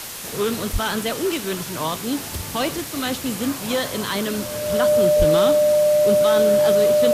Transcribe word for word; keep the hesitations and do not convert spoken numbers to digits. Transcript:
Ulm, und zwar an sehr ungewöhnlichen Orten. Heute zum Beispiel sind wir in einem Klassenzimmer. Und zwar, also ich finde